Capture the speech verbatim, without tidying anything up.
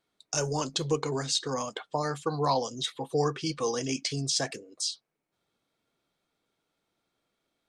I want to book a restaurant far from Rollins for four people in eighteen seconds.